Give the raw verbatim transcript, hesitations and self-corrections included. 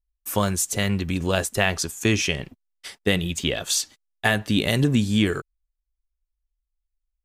funds tend to be less tax efficient than E T Fs. At the end of the year,